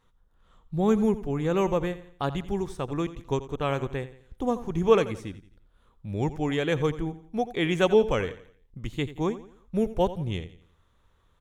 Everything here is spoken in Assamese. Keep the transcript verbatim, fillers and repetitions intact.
মই মোৰ পৰিয়ালৰ বাবে "আদিপুৰুষ" চাবলৈ টিকট কটাৰ আগতে তোমাক সুধিব লাগিছিল। মোৰ পৰিয়ালে হয়তো মোক এৰি যাবও পাৰে, বিশেষকৈ মোৰ পত্নীয়ে।